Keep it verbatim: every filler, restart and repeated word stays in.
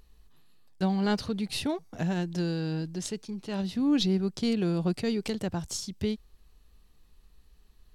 Dans l'introduction euh, de, de cette interview, j'ai évoqué le recueil auquel tu as participé.